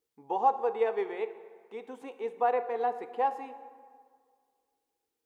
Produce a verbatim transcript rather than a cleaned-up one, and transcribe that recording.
ਬਹੁਤ ਵਧੀਆ ਵਿਵੇਕ, ਕੀ ਤੁਸੀਂ ਇਸ ਬਾਰੇ ਪਹਿਲਾਂ ਸਿੱਖਿਆ ਸੀ?